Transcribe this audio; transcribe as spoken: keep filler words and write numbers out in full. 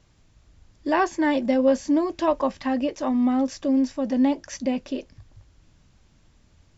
Last night there was no talk of targets or milestones for the next decade.